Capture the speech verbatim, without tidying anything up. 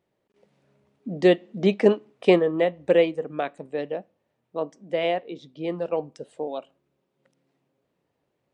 De diken kinne net breder makke wurde want dêr is gjin romte foar.